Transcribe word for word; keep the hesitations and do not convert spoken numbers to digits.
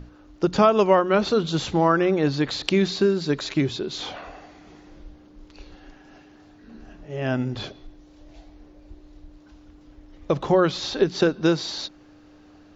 The title of our message this morning is Excuses, Excuses. And of course, it's at this